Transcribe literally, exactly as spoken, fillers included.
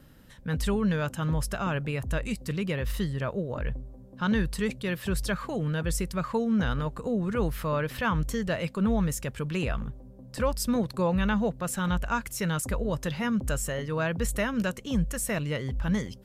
men tror nu att han måste arbeta ytterligare fyra år. Han uttrycker frustration över situationen och oro för framtida ekonomiska problem. Trots motgångarna hoppas han att aktierna ska återhämta sig och är bestämd att inte sälja i panik.